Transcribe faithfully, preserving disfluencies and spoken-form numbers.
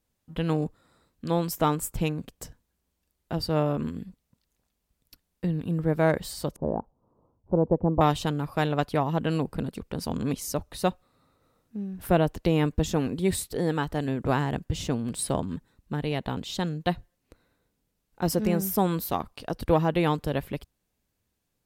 det nog någonstans tänkt alltså in, in reverse så att säga. För att jag kan bara känna själv att jag hade nog kunnat gjort en sån miss också. Mm. För att det är en person, just i och med att det nu då är en person som man redan kände. Alltså att mm. det är en sån sak. Att då hade jag inte reflekterat